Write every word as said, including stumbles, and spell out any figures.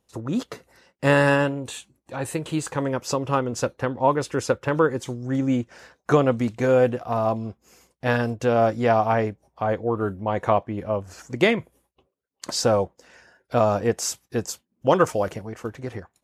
week. And I think he's coming up sometime in September, August or September. It's really going to be good. Um, and uh, yeah, I, I ordered my copy of the game. So uh, it's, it's wonderful. I can't wait for it to get here.